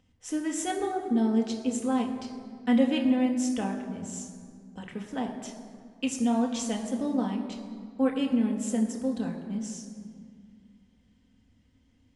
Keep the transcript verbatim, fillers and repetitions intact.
So the symbol of knowledge is light, and of ignorance darkness. But reflect, is knowledge sensible light, or ignorance sensible darkness?